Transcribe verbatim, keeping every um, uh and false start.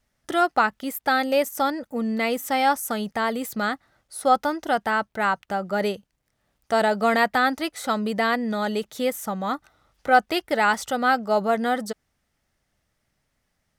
स्वतन्त्र पाकिस्तानले सन् उन्नाइस सय सैँतालिसमा स्वतन्त्रता प्राप्त गरे, तर गणतान्त्रिक संविधान नलेखिएसम्म प्रत्येक राष्ट्रमा गभर्नर जनरल